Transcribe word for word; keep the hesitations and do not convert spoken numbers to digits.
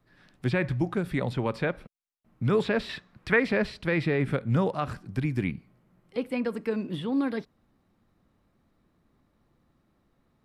We zijn te boeken via onze WhatsApp nul zes twee zes twee zeven nul acht drie drie. Ik denk dat ik hem zonder dat je